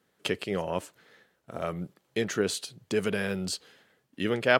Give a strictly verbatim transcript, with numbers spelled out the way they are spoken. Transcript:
kicking off, um, interest, dividends, even capital